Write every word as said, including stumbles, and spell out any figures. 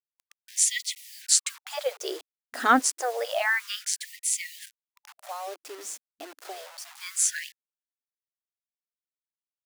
Such stupidity constantly arrogates to itself the qualities and claims of insight.